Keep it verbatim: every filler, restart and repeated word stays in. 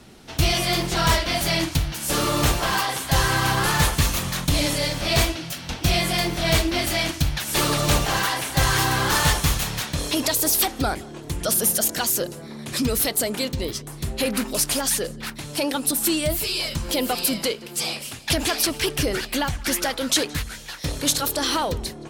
Wir sind toll, wir sind Superstars. Wir sind in, wir sind drin, wir sind Superstars. Hey, das ist fett, Mann, das ist das Krasse. Nur fett sein gilt nicht. Hey, du brauchst Klasse. Kein Gramm zu viel, viel kein Bauch zu dick. dick. Kein Platz für Pickel, glatt, gestylt und schick. Gestraffte Haut,